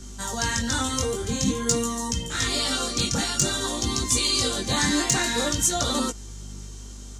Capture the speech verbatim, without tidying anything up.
àwa náà ò ríro ayé ò ní pẹ́ mọ́ ohun tí ó dá ohun tí ó